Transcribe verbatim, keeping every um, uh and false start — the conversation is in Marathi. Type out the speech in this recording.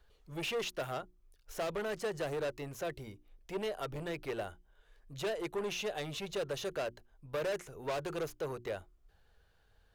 विशेषतः साबणाच्या जाहिरातींसाठी तिने अभिनय केला, ज्या एकोणीसशे ऐंशीच्या दशकात बऱ्याच वादग्रस्त होत्या.